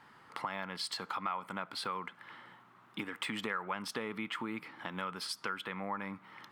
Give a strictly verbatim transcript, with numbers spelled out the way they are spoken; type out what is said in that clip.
plan is to come out with an episode either Tuesday or Wednesday of each week. I know this is Thursday morning.